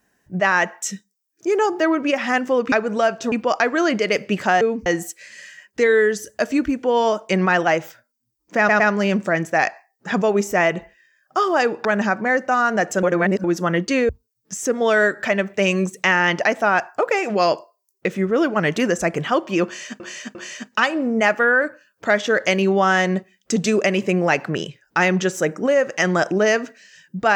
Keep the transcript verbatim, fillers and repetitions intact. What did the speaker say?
that, you know, there would be a handful of people I would love to people. I really did it because there's a few people in my life, family and friends, that have always said, oh, I run a half marathon. That's what I always want to do. Similar kind of things. And I thought, okay, well, if you really want to do this, I can help you. I never pressure anyone to do anything like me. I am just like, live and let live. But